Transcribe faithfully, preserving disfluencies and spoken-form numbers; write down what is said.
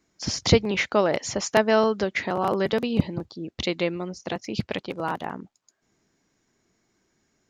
Za střední školy se stavěl do čela lidových hnutí při demonstracích proti vládám.